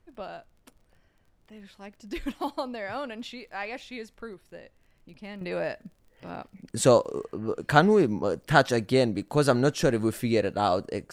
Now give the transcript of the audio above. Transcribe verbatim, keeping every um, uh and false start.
but they just like to do it all on their own. And she, I guess she is proof that you can do it. But. So can we touch again, because I'm not sure if we figured it out